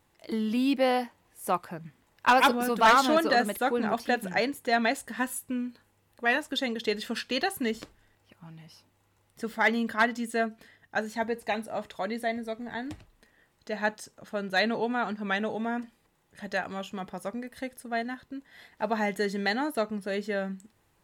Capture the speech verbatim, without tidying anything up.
liebe Socken. Aber, Aber so, so warme, schon, so dass mit Socken auf Platz eins der meistgehassten Weihnachtsgeschenke steht. Ich verstehe das nicht. Ich auch nicht. So vor allen Dingen gerade diese, also ich habe jetzt ganz oft Ronny seine Socken an. Der hat von seiner Oma und von meiner Oma, hat er immer schon mal ein paar Socken gekriegt zu Weihnachten. Aber halt solche Männersocken, solche